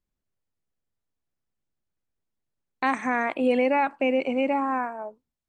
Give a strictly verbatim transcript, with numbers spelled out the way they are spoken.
Ajá, y él era, Pérez- él era